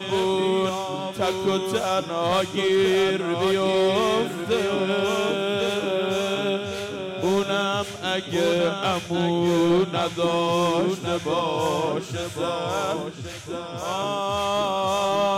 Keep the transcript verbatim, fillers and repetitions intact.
چک و چناگیر بیفته اونم اگه عمو نداشته باشه